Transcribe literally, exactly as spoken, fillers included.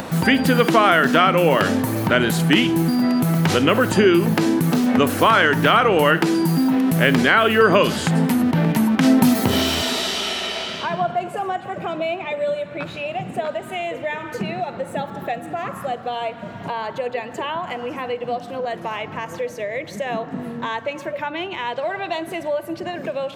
feet to the fire dot org. That is feet, the number two, the fire dot org. And now your host. All right, well, thanks so much for coming. I really appreciate it. So this is round two of the self-defense class led by uh, Joe Gentile, and we have a devotional led by Pastor Serge. So uh, thanks for coming. Uh, the order of events is we'll listen to the devotional